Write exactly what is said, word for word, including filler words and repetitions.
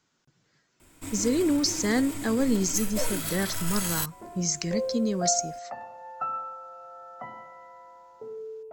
Zrin wussan, awal yezzi di taddart merra, yezger akkin i wasif.